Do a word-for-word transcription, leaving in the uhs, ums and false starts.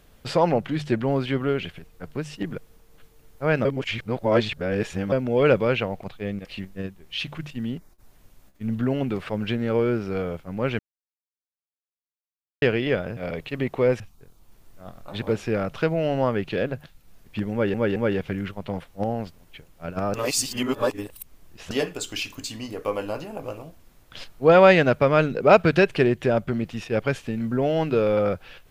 Ensemble, en plus, t'es blond aux yeux bleus. J'ai fait, c'est pas possible. Ah ouais, non, moi, je suis- donc, ouais, j'ai- bah, c'est amoureux là-bas. J'ai rencontré une qui venait de Chicoutimi, une blonde aux formes généreuses. euh, Enfin, moi, j'ai Thierry, euh, euh, québécoise. Euh, Ah J'ai ouais. passé un très bon moment avec elle. Et puis bon, bah, il y a, moi, il y a- moi, il a fallu que je rentre en France. Donc euh, voilà, Non, ici, il me paraît. c'est ça. Indienne, parce que chez Koutimi, il y a pas mal d'Indiens là-bas, non? Ouais, ouais, il y en a pas mal. Bah, peut-être qu'elle était un peu métissée. Après, c'était une blonde. euh,